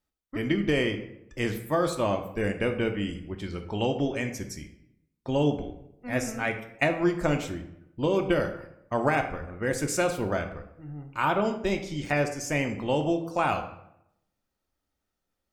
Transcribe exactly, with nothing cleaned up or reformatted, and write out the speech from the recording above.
The New Day is, first off, they're in W W E, which is a global entity. Global. Mm-hmm. That's like every country. Lil Durk, a rapper, a very successful rapper. Mm-hmm. I don't think he has the same global clout